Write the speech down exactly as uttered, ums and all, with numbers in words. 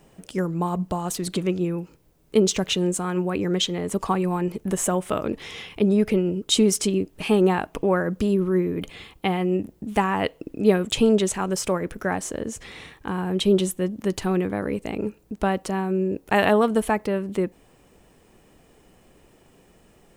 your mob boss who's giving you instructions on what your mission is. He'll call you on the cell phone and you can choose to hang up or be rude. And that, you know, changes how the story progresses, um, changes the, the tone of everything. But um, I, I love the fact of the